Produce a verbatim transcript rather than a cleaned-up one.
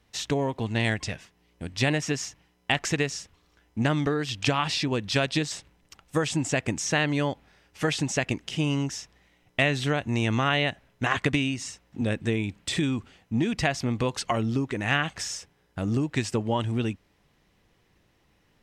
historical narrative. You know, Genesis, Exodus, Numbers, Joshua, Judges, First and Second Samuel, First and Second Kings, Ezra, Nehemiah, Maccabees. The, the two New Testament books are Luke and Acts. Uh, Luke is the one who really